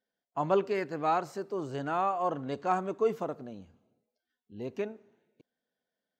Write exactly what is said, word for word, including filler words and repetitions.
عمل کے اعتبار سے تو زنا اور نکاح میں کوئی فرق نہیں ہے، لیکن